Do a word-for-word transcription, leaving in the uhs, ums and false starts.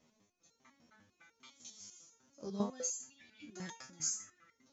Lowest darkness.